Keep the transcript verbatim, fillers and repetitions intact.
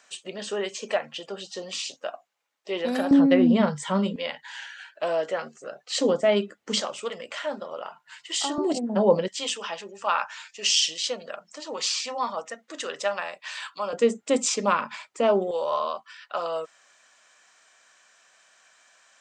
里面所有的一切感知都是真实的。对，人可能躺在营养舱里面。嗯、呃，这样子是我在一部小说里面看到了，就是目前我们的技术还是无法就实现的，但是我希望哈，在不久的将来，忘了最最起码在我呃